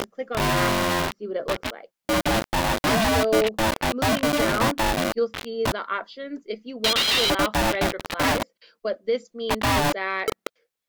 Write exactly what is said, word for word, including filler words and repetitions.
click on that and see what it looks like. So moving down, you'll see the options. If you want to allow for red replies, what this means is that